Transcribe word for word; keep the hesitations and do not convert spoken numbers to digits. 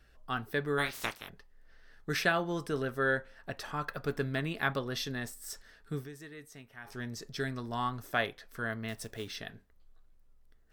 On February second, Rochelle will deliver a talk about the many abolitionists who visited Saint Catharines during the long fight for emancipation.